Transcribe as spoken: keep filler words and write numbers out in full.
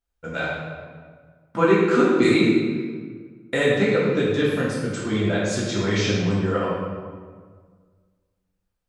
than that. But it could be. And think of the difference between that situation when you're